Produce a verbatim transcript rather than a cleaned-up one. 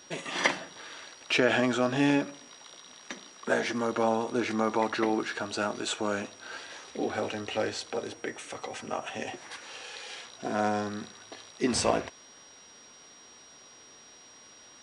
Chair hangs on here. There's your mobile, there's your mobile jaw which comes out this way, all held in place by this big fuck off nut here. Um, inside